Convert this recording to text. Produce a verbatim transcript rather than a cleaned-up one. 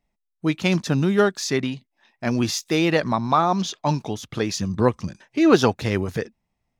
We came to New York City and we stayed at my mom's uncle's place in Brooklyn. He was okay with it.